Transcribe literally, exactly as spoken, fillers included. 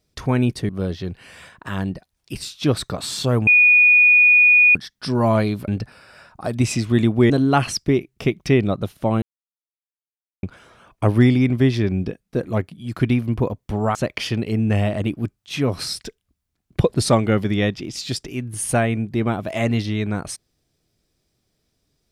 twenty-two version, and it's just got so much drive, and I, this is really weird. The last bit kicked in, like the final, I really envisioned that like you could even put a brass section in there and it would just put the song over the edge. It's just insane, the amount of energy in that.